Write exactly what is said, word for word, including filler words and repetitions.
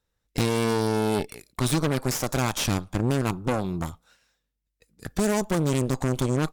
E così come questa traccia per me è una bomba, però poi mi rendo conto di una